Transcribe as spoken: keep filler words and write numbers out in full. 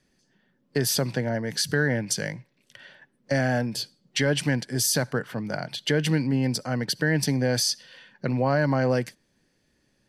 is something I'm experiencing. And judgment is separate from that. Judgment means I'm experiencing this, and why am I like